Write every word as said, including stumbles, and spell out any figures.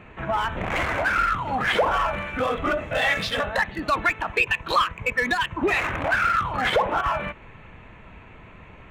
Clock. Go perfection. Perfection's the rate to beat the clock if you're not quick.